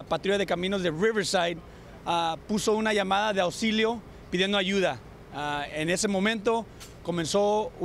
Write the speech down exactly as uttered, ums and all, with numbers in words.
La patrulla de caminos de Riverside uh, puso una llamada de auxilio pidiendo ayuda. Uh, en ese momento comenzó